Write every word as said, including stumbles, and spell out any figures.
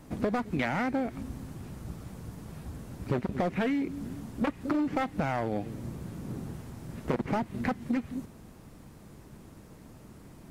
cái bát nhã đó, thì chúng ta thấy bất cứ pháp nào từ pháp thấp nhất